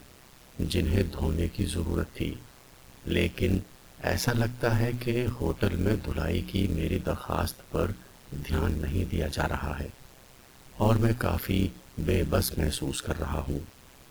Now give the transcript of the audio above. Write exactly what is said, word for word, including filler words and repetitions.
जिन्हें धोने की ज़रूरत थी, लेकिन ऐसा लगता है कि होटल में धुलाई की मेरी दरख्वास्त पर ध्यान नहीं दिया जा रहा है और मैं काफ़ी बेबस महसूस कर रहा हूँ।